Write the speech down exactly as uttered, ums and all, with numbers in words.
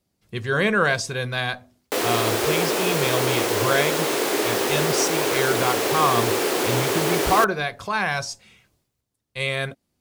If you're interested in that, uh, please email me at greg at m c air dot com, and you can be part of that class. And